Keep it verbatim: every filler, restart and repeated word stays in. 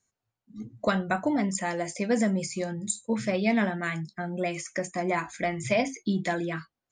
Quan va començar les seves emissions, ho feia en alemany, anglès, castellà, francès i italià.